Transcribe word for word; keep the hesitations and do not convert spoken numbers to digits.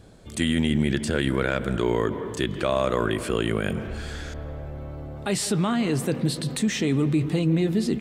Do you need me to tell you what happened, or did God already fill you in? I surmise that Mister Touche will be paying me a visit